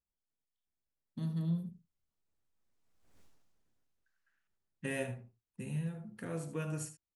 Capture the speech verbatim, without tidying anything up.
Uhum. É, tem aquelas bandas.